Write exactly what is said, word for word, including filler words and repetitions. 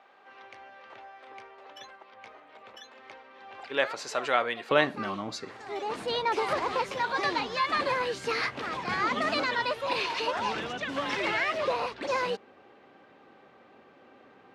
Lefa, você sabe jogar Vayne Flare? Não, não sei.